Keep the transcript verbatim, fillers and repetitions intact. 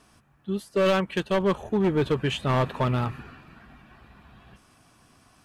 دوست دارم کتاب خوبی به تو پیشنهاد کنم.